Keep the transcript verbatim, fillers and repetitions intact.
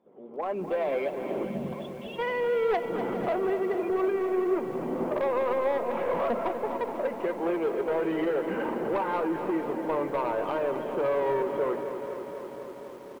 One day, I'm leaving in blue. Oh, I can't believe it. It's already here. Wow, these days have flown by. I am so, so excited.